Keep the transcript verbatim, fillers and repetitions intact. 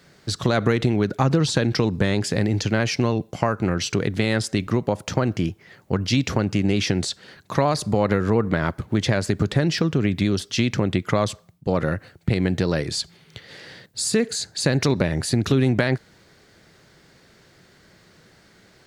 is collaborating with other central banks and international partners to advance the Group of twenty or G twenty nations cross-border roadmap, which has the potential to reduce G twenty cross-border payment delays. Six central banks, including banks